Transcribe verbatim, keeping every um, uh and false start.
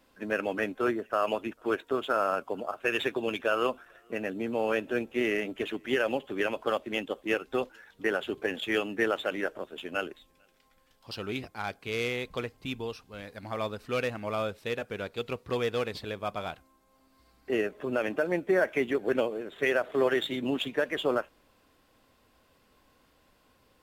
primer momento y estábamos dispuestos a, a hacer ese comunicado en el mismo momento en que, en que supiéramos, tuviéramos conocimiento cierto de la suspensión de las salidas profesionales. José Luis, ¿a qué colectivos, eh, hemos hablado de flores, hemos hablado de cera, pero a qué otros proveedores se les va a pagar? Eh, fundamentalmente aquello, bueno, cera, flores y música, que son las